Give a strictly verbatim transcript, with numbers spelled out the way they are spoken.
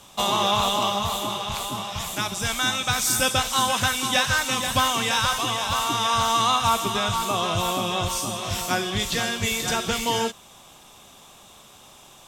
نبض من بسته به آهنگ الفبای عبدالله، قلبی که می‌تپه